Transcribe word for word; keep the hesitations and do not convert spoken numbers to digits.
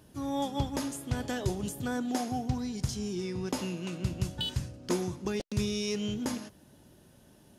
អូនស្នេហ៍តែអូនស្នេហ៍មួយជីវិតទោះបីមាន